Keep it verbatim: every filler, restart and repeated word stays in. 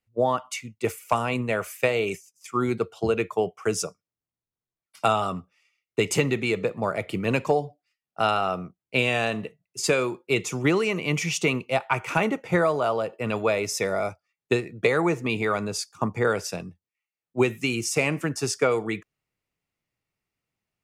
want to define their faith through the political prism. Um, they tend to be a bit more ecumenical. Um, and so it's really an interesting, I kind of parallel it in a way, Sarah, that, bear with me here on this comparison, with the San Francisco